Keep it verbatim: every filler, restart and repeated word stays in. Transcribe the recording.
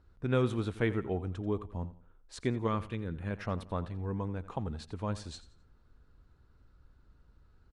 The nose was a favorite organ to work upon. Skin grafting and hair transplanting were among their commonest devices.